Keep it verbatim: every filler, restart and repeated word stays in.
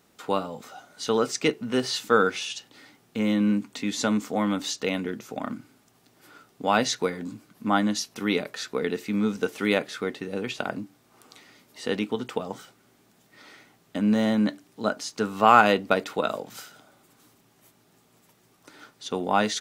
twelve. So let's get this first into some form of standard form. Y squared minus three x squared. If you move the three x squared to the other side, you set equal to twelve. And then let's divide by twelve. So y